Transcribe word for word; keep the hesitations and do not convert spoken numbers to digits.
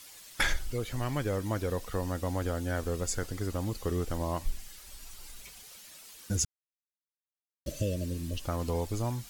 De hogyha már magyar, magyarokról, meg a magyar nyelvről beszéltünk, ezért a múltkor ültem a ez a helyen, amit most állandóan dolgozom,